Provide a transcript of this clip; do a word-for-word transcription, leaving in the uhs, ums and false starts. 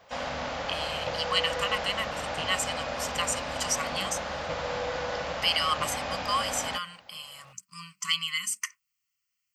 Eh, y bueno, están acá en Argentina haciendo música hace muchos años, pero hace poco hicieron eh, un Tiny Desk